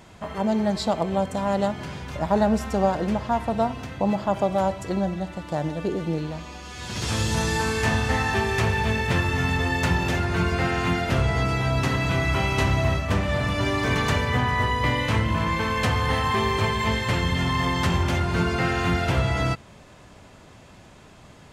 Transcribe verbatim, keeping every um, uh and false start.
عملنا إن شاء الله تعالى على مستوى المحافظة ومحافظات المملكة كاملة بإذن الله.